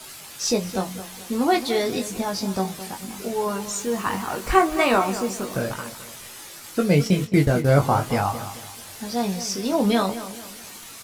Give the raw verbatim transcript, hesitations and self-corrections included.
限动，你们会觉得一直跳限动很烦吗？我是还好，看内容是什么吧。就没兴趣的都会滑掉。好像也是，因为我没有